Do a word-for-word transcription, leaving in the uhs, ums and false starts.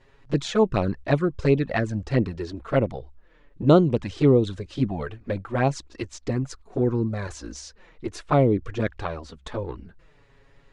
That Chopin ever played it as intended is incredible. None but the heroes of the keyboard may grasp its dense chordal masses, its fiery projectiles of tone.